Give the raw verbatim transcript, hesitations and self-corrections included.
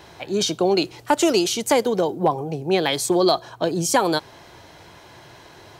一十公里，它距离是再度的往里面来缩了。而一项呢。